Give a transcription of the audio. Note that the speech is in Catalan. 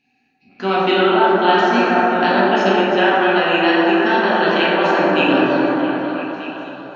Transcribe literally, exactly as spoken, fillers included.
Com a filòleg clàssic, es va especialitzar en la didàctica de les llengües antigues.